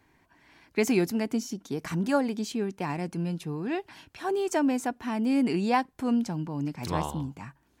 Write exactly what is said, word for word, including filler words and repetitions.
그래서 요즘 같은 시기에 감기 걸리기 쉬울 때 알아두면 좋을 편의점에서 파는 의약품 정보 오늘 가져왔습니다. 어.